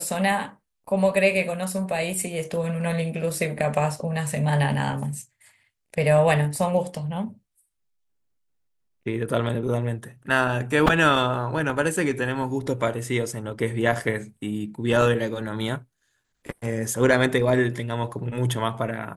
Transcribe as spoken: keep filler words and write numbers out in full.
persona, ¿cómo cree que conoce un país si estuvo en un all inclusive capaz una semana nada más? Pero bueno, son gustos, ¿no? Sí, totalmente, totalmente. Nada, qué bueno. Bueno, parece que tenemos gustos parecidos en lo que es viajes y cuidado de la economía. Eh, seguramente igual tengamos como mucho más para,